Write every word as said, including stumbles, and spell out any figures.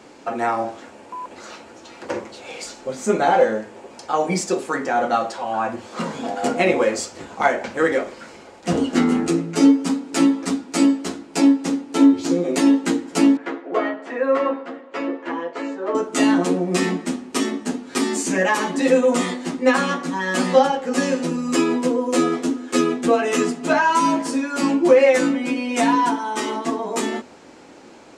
Now, jeez, what's the matter? Oh, he's still freaked out about Todd. Anyways, alright, here we go. You're singing. What do I so down? Said I do not have a clue, but it's bound to wear me out.